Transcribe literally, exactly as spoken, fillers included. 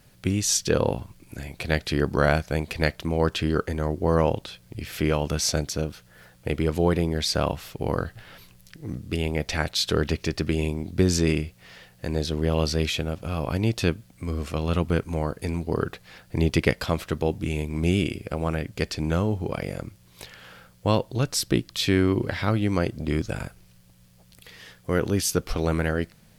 Be still and connect to your breath and connect more to your inner world. You feel the sense of maybe avoiding yourself or being attached or addicted to being busy. And there's a realization of, oh, I need to move a little bit more inward. I need to get comfortable being me. I want to get to know who I am. Well, let's speak to how you might do that, or at least the preliminary